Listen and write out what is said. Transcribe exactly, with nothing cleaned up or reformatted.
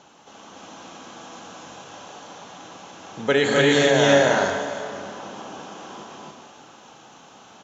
Брехня.